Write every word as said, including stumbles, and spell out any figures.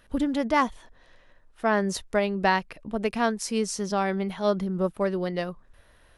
Put him to death! Franz sprang back, but the Count seized his arm and held him before the window.